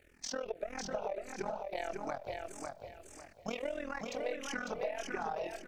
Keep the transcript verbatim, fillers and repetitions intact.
sure the bad guys don't have weapons. We'd really like to make sure the bad guys